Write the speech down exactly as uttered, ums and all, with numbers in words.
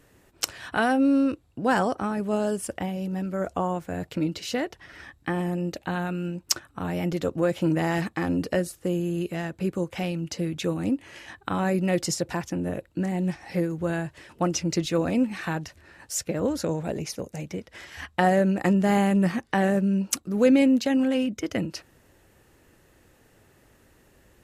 Um, well, I was a member of a community shed, and um, I ended up working there. And as the uh, people came to join, I noticed a pattern that men who were wanting to join had skills, or at least thought they did, um, and then um, women generally didn't.